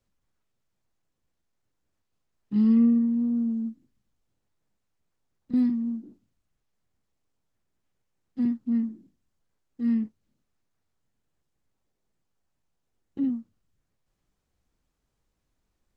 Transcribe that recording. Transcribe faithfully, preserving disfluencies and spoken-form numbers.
うーん。うん。うん。うん。うん。うん。